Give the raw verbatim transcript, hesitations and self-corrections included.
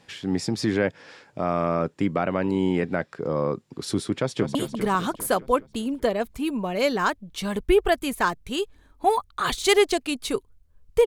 myslím si, že uh, tí barmani jednak uh, sú súčasťou. ગ્રાહક support team તરફથી મળેલા ઝડપી પ્રતિસાદથી હું આશ્ચર્યચકિત છું. તે